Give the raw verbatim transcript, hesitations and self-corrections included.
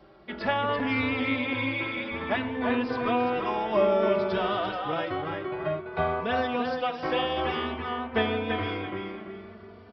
Tell me and whisper the words just right. Meglio stasera, baby.